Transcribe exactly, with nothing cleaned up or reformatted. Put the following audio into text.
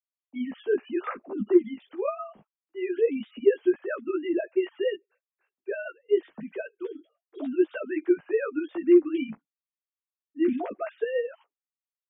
Il se fit raconter l'histoire et réussit à se faire donner la caissette, car, expliqua-t-on, on ne savait que faire de ces débris. Les mois passèrent.